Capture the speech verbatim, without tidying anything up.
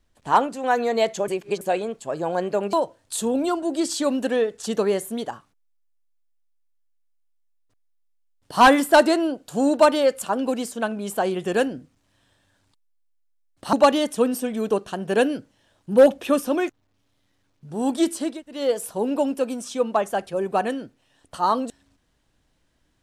당 중앙위원회 조직비서인 조형원 동도 중요 무기 시험들을 지도했습니다. 발사된 두 발의 장거리 순항 미사일들은 두 발의 전술 유도탄들은 목표섬을 무기 체계들의 성공적인 시험 발사 결과는 당